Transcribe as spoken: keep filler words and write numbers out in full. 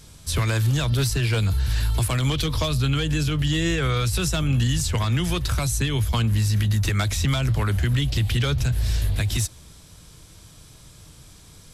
sur l'avenir de ces jeunes. Enfin, le motocross de Noailles-les-Aubiers euh, ce samedi sur un nouveau tracé offrant une visibilité maximale pour le public. Les pilotes euh, qui